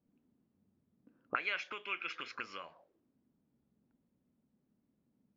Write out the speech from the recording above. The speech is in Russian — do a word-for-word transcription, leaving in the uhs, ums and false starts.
А я что только что сказал?